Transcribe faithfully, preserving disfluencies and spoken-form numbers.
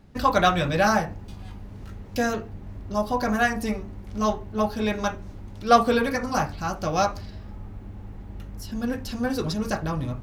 เข้ากับดาวเหนือไม่ได้แกเราเข้ากันไม่ได้จริงๆเราเราเคยเรียนมาเราเคยเรียนด้วยกันตั้งหลายคลาสแต่ว่าฉันไม่ฉันไม่รู้สึกว่าฉันรู้จักดาวเหนือ